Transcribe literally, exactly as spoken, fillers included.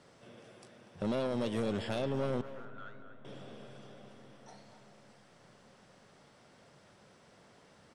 فما هو مجهول الحال وما هو